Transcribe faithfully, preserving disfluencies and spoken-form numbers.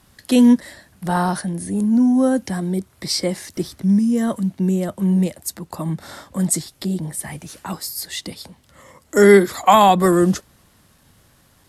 ging, waren sie nur damit beschäftigt, mehr und mehr und mehr zu bekommen und sich gegenseitig auszustechen. Ich habe